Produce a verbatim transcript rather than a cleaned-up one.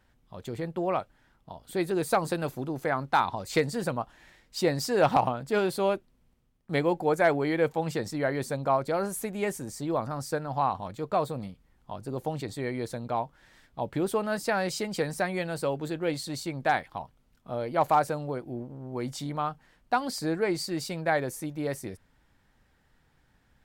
哦，九千多了哦，所以这个上升的幅度非常大哈、哦，显示什么？显示哈、哦，就是说美国国债违约的风险是越来越升高。只要是 C D S 持续往上升的话，哈、哦，就告诉你哦，这个风险是越来越升高哦。比如说呢，像先前三月那时候，不是瑞士信贷哈、哦，呃，要发生危危机吗？当时瑞士信贷的 C D S 也